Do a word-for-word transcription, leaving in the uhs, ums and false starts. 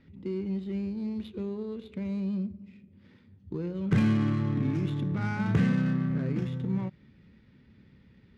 Didn't seem so strange. Well, we used to buy, I used to moan.